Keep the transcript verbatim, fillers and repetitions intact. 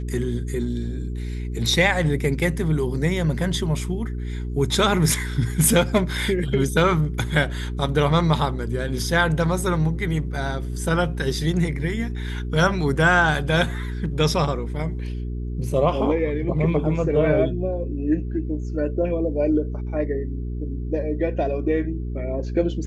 ال ال الشاعر اللي كان كاتب الأغنية ما كانش مشهور، واتشهر بس- بسبب بسبب عبد الرحمن محمد. يعني الشاعر ده مثلا ممكن يبقى في سنة عشرين هجرية، فاهم؟ وده ده ده شهره، فاهم؟ بصراحة والله يعني عبد الرحمن ممكن تكون محمد ده ثانوية رهيب. عامة، يمكن كنت سمعتها وأنا بقلب في حاجة يعني، لا جت على وداني، فعشان كده مش